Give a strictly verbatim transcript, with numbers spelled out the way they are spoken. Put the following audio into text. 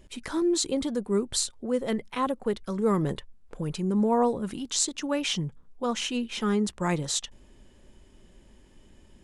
She comes into the groups with an adequate allurement, pointing the moral of each situation while she shines brightest.